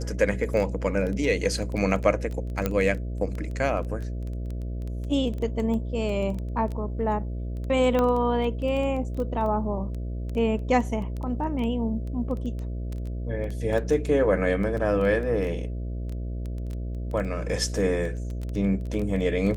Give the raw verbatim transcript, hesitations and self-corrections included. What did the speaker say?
te tenés que como que poner al día y eso es como una parte co- algo ya complicada, pues. Sí, te tenés que acoplar. Pero, ¿de qué es tu trabajo? Eh, ¿qué haces? Contame ahí un, un poquito. Pues fíjate que, bueno, yo me gradué de, bueno, este, de, in- de ingeniería en